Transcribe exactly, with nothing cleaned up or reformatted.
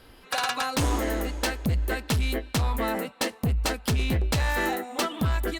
Tava louca, eita, eita aqui, toma, eita, eita aqui, é. Uma máquina